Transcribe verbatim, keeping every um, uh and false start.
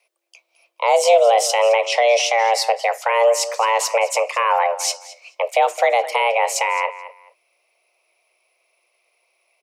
As you listen, make sure you share us with your friends, classmates, and colleagues, and feel free to tag us at